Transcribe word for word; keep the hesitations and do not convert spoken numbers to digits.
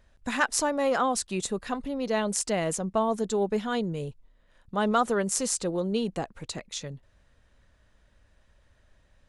Perhaps I may ask you to accompany me downstairs and bar the door behind me. My mother and sister will need that protection."